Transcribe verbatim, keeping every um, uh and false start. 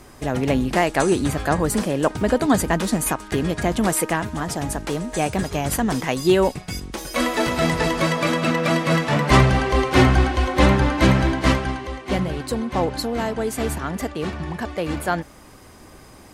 劉宇玲，而家係九月二十九號星期六，美國東岸時間早上十點，亦即係中國時間晚上十點，亦係今日嘅新聞提要。印尼中部蘇拉威西省七點五級地震。